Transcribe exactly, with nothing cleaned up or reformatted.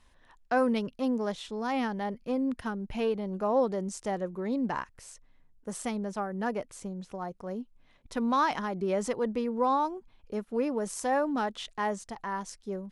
owning English land and income paid in gold instead of greenbacks, the same as our nugget seems likely. To my ideas, it would be wrong if we was so much as to ask you